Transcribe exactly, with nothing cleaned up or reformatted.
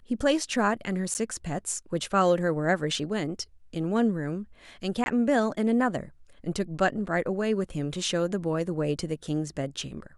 He placed Trot and her six pets, which followed her wherever she went, in one room, and Cap'n Bill in another, and took Button-Bright away with him to show the boy the way to the king's bedchamber.